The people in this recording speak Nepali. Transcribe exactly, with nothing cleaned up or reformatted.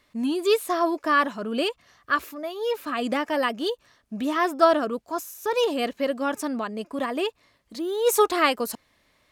निजी साहूकारहरूले आफ्नै फाइदाका लागि ब्याज दरहरू कसरी हेरफेर गर्छन् भन्ने कुराले रिस उठाएको छ।